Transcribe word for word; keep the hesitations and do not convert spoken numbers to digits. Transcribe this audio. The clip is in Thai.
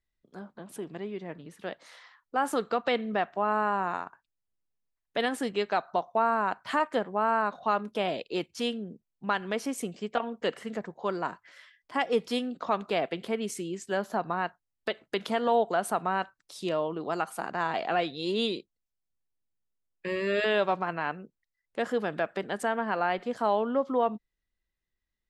เนอะหนังสือไม่ได้อยู่แถวนี้ซะด้วยล่าสุดก็เป็นแบบว่าเป็นหนังสือเกี่ยวกับบอกว่าถ้าเกิดว่าความแก่เอจจิ้งมันไม่ใช่สิ่งที่ต้องเกิดขึ้นกับทุกคนล่ะถ้าเอจจิ้งความแก่เป็นแค่ disease แล้วสามารถเป็นเป็นแค่โรคแล้วสามารถเคียวหรือว่ารักษาได้อะไรอย่างนี้เออประมาณนั้นก็คือเหมือนแบบเป็นอาจารย์มหาลัยที่เขารวบรวม